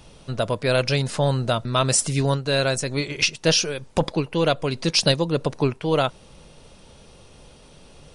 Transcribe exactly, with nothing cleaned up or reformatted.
popiera Jane Fonda, mamy Stevie Wondera, więc jakby też popkultura polityczna i w ogóle popkultura